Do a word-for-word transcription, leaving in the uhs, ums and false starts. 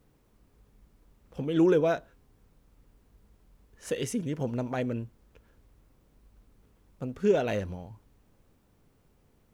ผมไม่รู้เลยว่าสิ่งที่ผมนำไปมันมันเพื่ออะไรอะหมอ